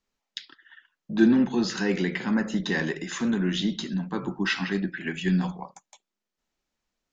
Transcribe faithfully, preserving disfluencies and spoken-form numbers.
De nombreuses règles grammaticales et phonologiques n'ont pas beaucoup changé depuis le vieux norrois.